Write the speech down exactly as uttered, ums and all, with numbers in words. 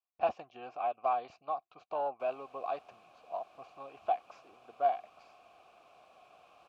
Passengers are advised not to store valuable items or personal effects in the bags.